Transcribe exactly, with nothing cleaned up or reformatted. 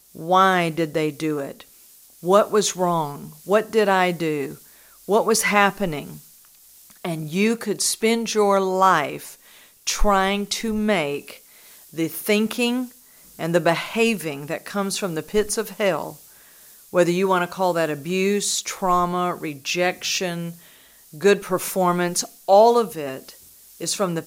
Why did they do it? What was wrong? What did I do? What was happening? And you could spend your life trying to make the thinking and the behaving that comes from the pits of hell, whether you want to call that abuse, trauma, rejection, good performance, all of it is from the